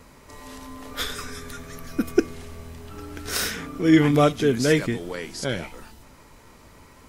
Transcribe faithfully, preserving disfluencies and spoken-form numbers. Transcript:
Leave him out there naked. Away, hey.